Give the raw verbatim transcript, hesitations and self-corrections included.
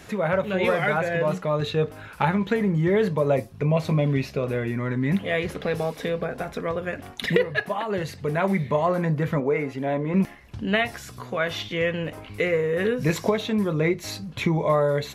I had a full no, ride basketball good. scholarship. I haven't played in years, but like the muscle memory is still there, you know what I mean? Yeah, I used to play ball too, but that's irrelevant. We were ballers, but now we balling in different ways, you know what I mean? Next question is... This question relates to our